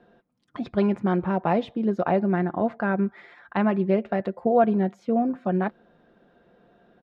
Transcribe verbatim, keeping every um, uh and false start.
Ich bringe jetzt mal ein paar Beispiele, so allgemeine Aufgaben. Einmal die weltweite Koordination von